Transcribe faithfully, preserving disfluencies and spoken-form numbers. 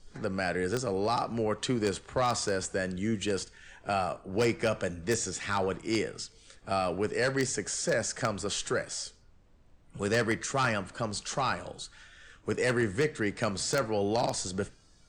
The matter is, there's a lot more to this process than you just uh, wake up and this is how it is. Uh, with every success comes a stress. With every triumph comes trials. With every victory comes several losses before